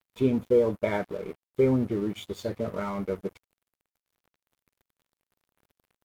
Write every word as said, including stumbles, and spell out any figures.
team failed badly, failing to reach the second round of the tournament.